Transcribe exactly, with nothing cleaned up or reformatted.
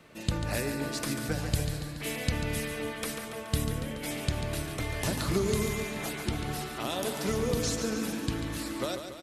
Hij is die weg. Het gloeit aan het troosten.